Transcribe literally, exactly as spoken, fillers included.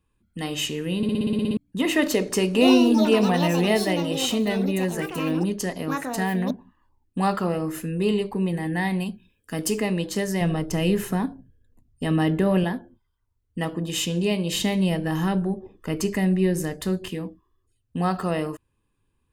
na ishirini. Joshua Cheptegei ndiye mwanariadha aliyeshinda mbio za kilomita elfu tano mwaka wa elfu mbili kumi na nane katika michezo ya mataifa ya madola na kujishindia nishani ya dhahabu katika mbio za Tokyo mwaka wa